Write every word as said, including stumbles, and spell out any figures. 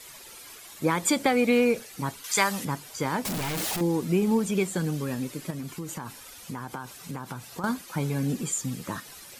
야채 따위를 납작납작 얇고 네모지게 써는 모양을 뜻하는 부사 나박, 나박과 관련이 있습니다.